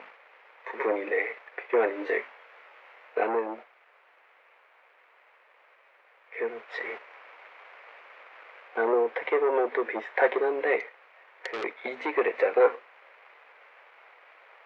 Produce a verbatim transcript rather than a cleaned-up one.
부분이네. 필요한 인재. 나는 그렇지. 나는 어떻게 보면 또 비슷하긴 한데 그 이직을 했잖아.